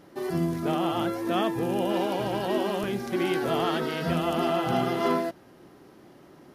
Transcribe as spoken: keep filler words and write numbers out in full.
Ждать с тобой свидания.